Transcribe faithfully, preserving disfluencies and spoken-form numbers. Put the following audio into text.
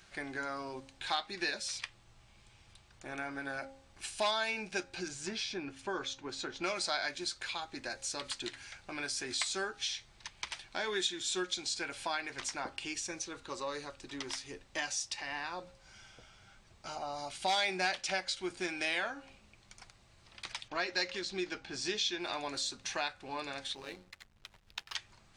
can go copy this, and I'm going to find the position first with search. Notice I, I just copied that substitute. I'm going to say search. I always use search instead of find if it's not case sensitive, because all you have to do is hit S tab. Uh, find that text within there. Right, that gives me the position. I want to subtract one actually.